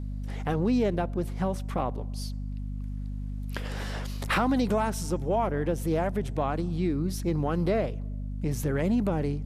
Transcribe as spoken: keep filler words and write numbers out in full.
And we end up with health problems. How many glasses of water does the average body use in one day? Is there anybody